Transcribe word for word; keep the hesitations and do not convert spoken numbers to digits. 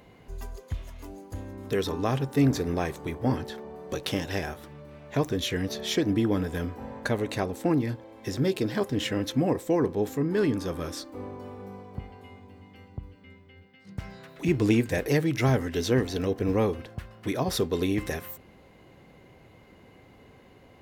There's a lot of things in life we want, but can't have. Health insurance shouldn't be one of them. Cover California is making health insurance more affordable for millions of us. We believe that every driver deserves an open road. We also believe that